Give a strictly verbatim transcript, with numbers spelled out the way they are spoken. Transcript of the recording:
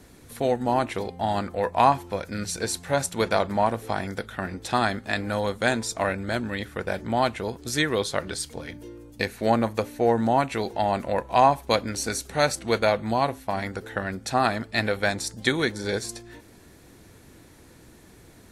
For module on or off buttons is pressed without modifying the current time and no events are in memory for that module, zeros are displayed. If one of the four module on or off buttons is pressed without modifying the current time and events do exist,